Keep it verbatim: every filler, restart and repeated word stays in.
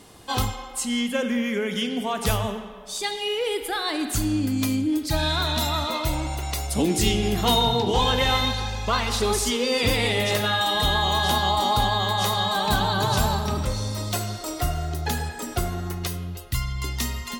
骑着驴儿樱花轿，相遇在今朝。从今后我俩白首偕老。